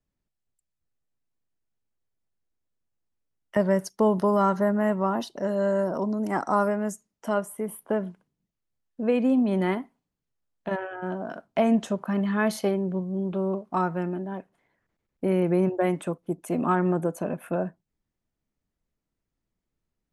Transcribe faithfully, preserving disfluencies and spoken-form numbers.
Evet, bol bol A V M var. Eee, onun ya A V M tavsiyesi de vereyim yine. Eee, en çok, hani, her şeyin bulunduğu A V M'ler, eee, benim de en çok gittiğim Armada tarafı.